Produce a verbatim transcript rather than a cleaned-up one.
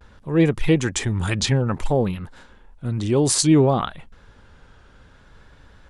Read a page or two, my dear Napoleon, and you'll see why.